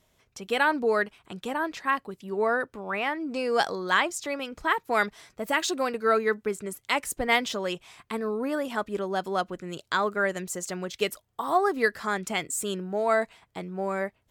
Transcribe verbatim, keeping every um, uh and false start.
to get on board and get on track with your brand new live streaming platform that's actually going to grow your business exponentially and really help you to level up within the algorithm system, which gets all of your content seen more and more